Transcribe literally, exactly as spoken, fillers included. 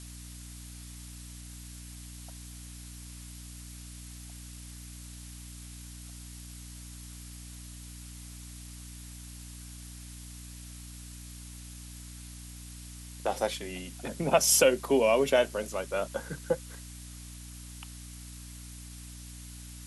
That's actually, that's so cool. I wish I had friends like that.